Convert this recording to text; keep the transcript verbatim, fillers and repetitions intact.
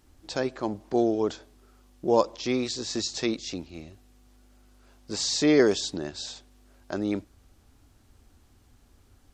take on board what Jesus is teaching here, the seriousness and the